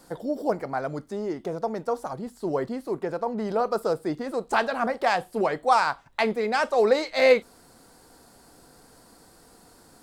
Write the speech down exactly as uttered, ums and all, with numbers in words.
แต่คู่ควรกับมาลามูจี้แกจะต้องเป็นเจ้าสาวที่สวยที่สุดแกจะต้องดีเลิศประเสริฐศรีที่สุดฉันจะทำให้แกสวยกว่าแองเจลิน่าโจลี่เอง